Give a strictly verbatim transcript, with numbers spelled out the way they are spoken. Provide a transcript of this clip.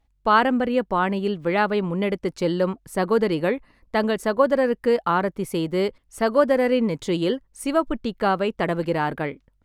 பாரம்பரிய பாணியில் விழாவை முன்னெடுத்துச் செல்லும் சகோதரிகள் தங்கள் சகோதரருக்கு ஆரத்தி செய்து, சகோதரரின் நெற்றியில் சிவப்பு டிக்காவை தடவுகிறார்கள்.